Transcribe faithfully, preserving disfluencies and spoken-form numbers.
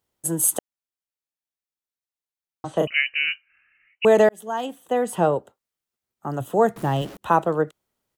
and stuff. Where there's life, there's hope. On the fourth night, Papa repeated